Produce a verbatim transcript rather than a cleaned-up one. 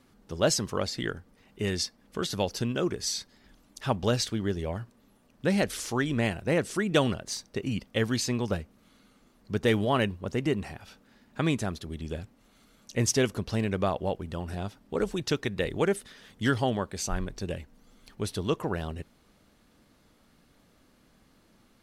The lesson for us here is, first of all, to notice how blessed we really are. They had free manna. They had free donuts to eat every single day, but they wanted what they didn't have. How many times do we do that? Instead of complaining about what we don't have, what if we took a day? What if your homework assignment today was to look around